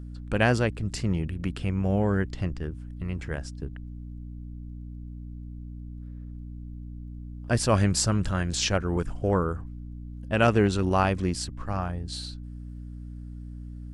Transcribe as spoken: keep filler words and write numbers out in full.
but as I continued, he became more attentive and interested. I saw him sometimes shudder with horror, at others a lively surprise.